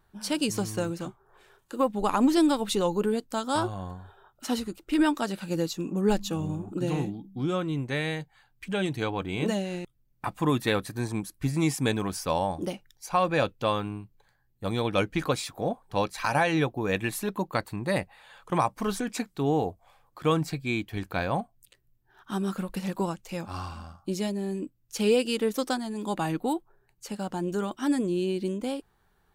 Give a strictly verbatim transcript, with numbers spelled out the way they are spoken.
책이 있었어요. 그래서 그걸 보고 아무 생각 없이 너그를 했다가 아. 사실 그 필명까지 가게 될 줄 몰랐죠. 음, 네. 좀 우연인데 필연이 되어버린. 네. 앞으로 이제 어쨌든 지금 비즈니스맨으로서 네. 사업의 어떤 영역을 넓힐 것이고 더 잘하려고 애를 쓸 것 같은데 그럼 앞으로 쓸 책도 그런 책이 될까요? 아마 그렇게 될 것 같아요. 아. 이제는 제 얘기를 쏟아내는 거 말고 제가 만들어 하는 일인데